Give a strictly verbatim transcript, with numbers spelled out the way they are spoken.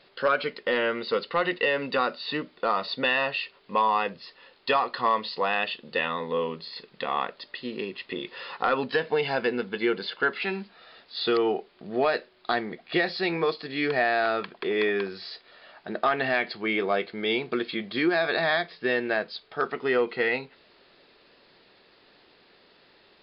Project M, so it's project m dot smash mods dot com slash downloads dot p h p. I will definitely have it in the video description. So what I'm guessing most of you have is an unhacked Wii like me, but if you do have it hacked, then that's perfectly okay.